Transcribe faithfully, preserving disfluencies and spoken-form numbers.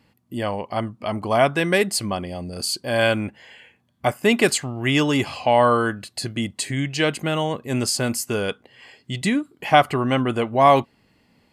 you know, I'm I'm glad they made some money on this. And I think it's really hard to be too judgmental in the sense that you do have to remember that while